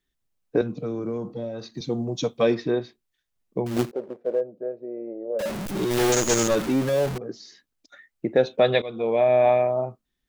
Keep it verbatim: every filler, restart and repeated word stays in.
centro de Europa, es que son muchos países con gustos diferentes y bueno, y yo creo que los latinos, pues quizá España cuando va